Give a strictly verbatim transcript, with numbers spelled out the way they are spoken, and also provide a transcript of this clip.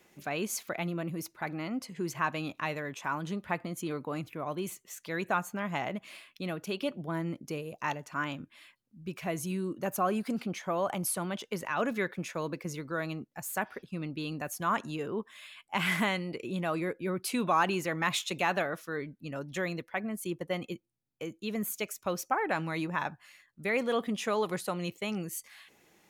advice for anyone who's pregnant, who's having either a challenging pregnancy or going through all these scary thoughts in their head, you know, take it one day at a time, because you that's all you can control. And so much is out of your control because you're growing in a separate human being that's not you. And, you know, your your two bodies are meshed together for, you know, during the pregnancy, but then it, it even sticks postpartum where you have very little control over so many things.